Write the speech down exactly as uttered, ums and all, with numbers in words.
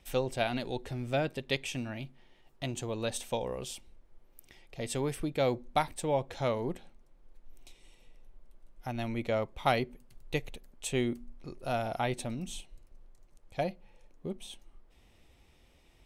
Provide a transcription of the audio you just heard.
filter, and it will convert the dictionary into a list for us. Okay, so if we go back to our code and then we go pipe dict to uh, items, okay, whoops,